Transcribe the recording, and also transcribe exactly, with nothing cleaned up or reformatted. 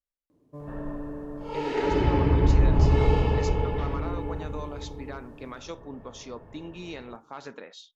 En cas de nova coincidència, es proclamarà el guanyador l'aspirant que major puntuació obtingui en la fase tres.